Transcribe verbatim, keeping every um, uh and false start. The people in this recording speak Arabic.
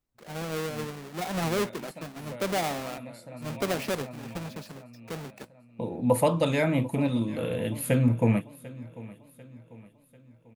ايوه ايوه، لا انا هوايتي الافلام، مثلا انا متابع فمثلا انا متابع شرط مرة من الافلام عشان تكمل كده. بفضل يعني يكون ال- الفيلم كوميدي.